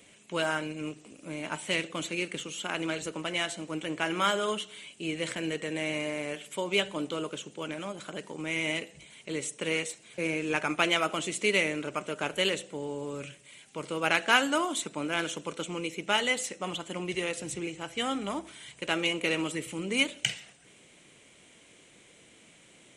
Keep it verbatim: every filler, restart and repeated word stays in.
puedan eh, hacer, conseguir que sus animales de compañía se encuentren calmados y dejen de tener fobia con todo lo que supone, ¿no? Dejar de comer, el estrés. Eh, la campaña va a consistir en reparto de carteles por, por todo Baracaldo, se pondrán los soportes municipales, vamos a hacer un vídeo de sensibilización, ¿no? Que también queremos difundir.